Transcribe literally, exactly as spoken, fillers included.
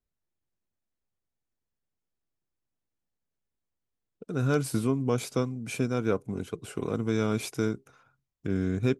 Yani her sezon baştan bir şeyler yapmaya çalışıyorlar veya işte e, hep